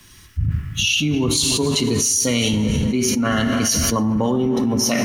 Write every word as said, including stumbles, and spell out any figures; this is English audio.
She was quoted as saying, "This man is a flamboyant homosexual."